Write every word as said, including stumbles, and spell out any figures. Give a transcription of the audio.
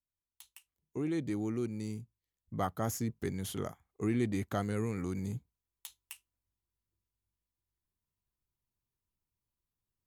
Orílẹ̀-èdè wo ló ní Bakassi Peninsula? Orílẹ̀-èdè Cameroon ló ní.